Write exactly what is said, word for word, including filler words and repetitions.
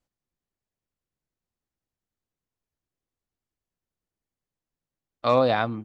اه يا عم،